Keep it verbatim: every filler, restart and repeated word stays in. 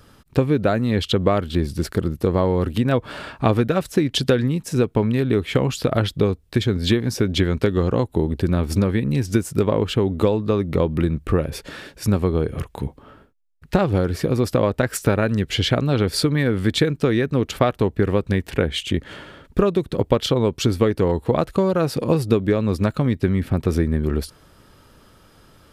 To wydanie jeszcze bardziej zdyskredytowało oryginał, a wydawcy i czytelnicy zapomnieli o książce aż do tysiąc dziewięćset dziewiątego roku, gdy na wznowienie zdecydowało się Golden Goblin Press z Nowego Jorku. Ta wersja została tak starannie przesiana, że w sumie wycięto jedną czwartą pierwotnej treści. Produkt opatrzono przyzwoitą okładką oraz ozdobiono znakomitymi fantazyjnymi lustrami.